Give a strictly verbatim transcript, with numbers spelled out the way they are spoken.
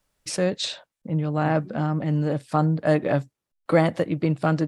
research in your lab um, and the fund uh, uh, grant that you've been funded